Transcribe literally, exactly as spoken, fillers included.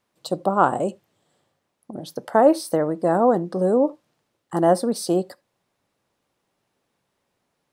to buy. Where's the price? There we go, in blue. And as we see,